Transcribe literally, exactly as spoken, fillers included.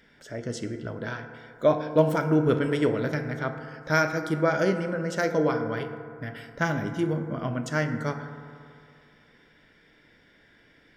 ใช้กับชีวิตเราได้ก็ลองฟังดูเผื่อเป็นประโยชน์แล้วกันนะครับถ้าถ้าคิดว่าเอ้ยนี้มันไม่ใช่ก็วางไว้นะถ้าไหนที่ว่าเอามันใช่มันก็